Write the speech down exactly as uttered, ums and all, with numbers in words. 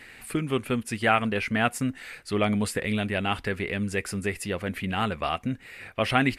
fünfundfünfzig Jahren der Schmerzen. So lange musste England ja nach der W M sechsundsechzig auf ein Finale warten. Wahrscheinlich